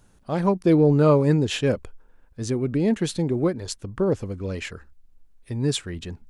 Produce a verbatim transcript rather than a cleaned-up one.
I hope they will know in the ship, as it would be interesting to witness the birth of a glacier in this region.